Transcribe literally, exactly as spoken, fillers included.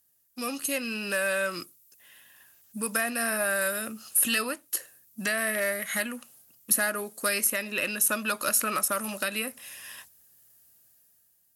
ممكن آم، بوبانا فلوت ده حلو، سعره كويس يعني، لان الصن بلوك اصلا اسعارهم غالية.